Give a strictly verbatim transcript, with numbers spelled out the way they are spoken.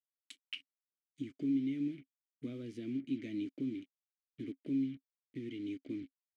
ikumi n'emwe wabazamu igana ikumi ni rukumi bibiri n'ikumi.